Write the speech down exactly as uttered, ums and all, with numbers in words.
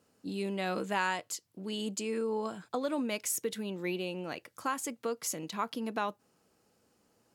you know that we do a little mix between reading like classic books and talking about